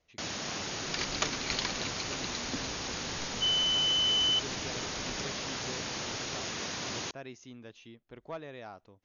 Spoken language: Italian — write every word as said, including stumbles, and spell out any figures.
Arrestare i sindaci per quale reato?